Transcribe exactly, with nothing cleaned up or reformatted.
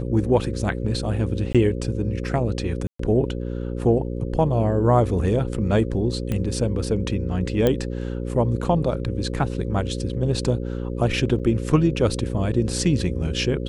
with what exactness I have adhered to the neutrality of the port, for upon our arrival here from Naples in December seventeen ninety-eight, from the conduct of His Catholic Majesty's Minister, I should have been fully justified in seizing those ships,